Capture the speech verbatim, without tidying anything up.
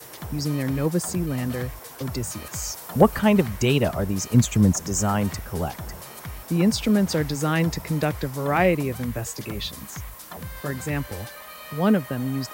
using their Nova Sea lander, Odysseus. What kind of data are these instruments designed to collect? The instruments are designed to conduct a variety of investigations. For example, one of them used